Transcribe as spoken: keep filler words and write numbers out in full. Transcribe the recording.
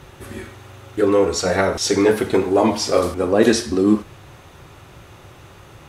You'll notice I have significant lumps of the lightest blue